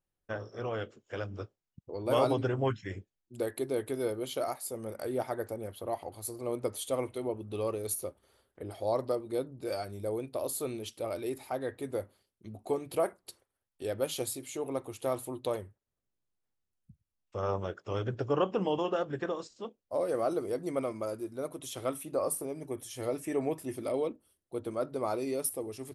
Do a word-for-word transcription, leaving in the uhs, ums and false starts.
ايه رايك في الكلام ده؟ والله يا بقبض معلم، ريموتلي. ده كده كده يا باشا احسن من اي حاجة تانية بصراحة، وخاصة لو انت بتشتغل وبتقبض بالدولار يا اسطى. الحوار ده بجد يعني، لو انت اصلا اشتغل لقيت حاجة كده بكونتراكت، يا باشا سيب شغلك واشتغل فول تايم. فاهمك. طيب انت جربت الموضوع ده قبل كده اصلا؟ اه يا معلم يا ابني، ما انا ما اللي انا كنت شغال فيه ده اصلا يا ابني، كنت شغال فيه ريموتلي في الاول. كنت مقدم عليه يا اسطى وبشوف